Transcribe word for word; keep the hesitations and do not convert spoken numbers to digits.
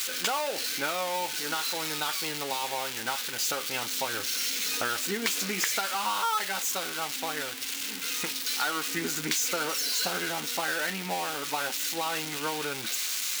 No! No, you're not going to knock me in the lava, and you're not going to start me on fire. I refuse to be start- Ah, I got started on fire. I refuse to be start started on fire anymore by a flying rodent.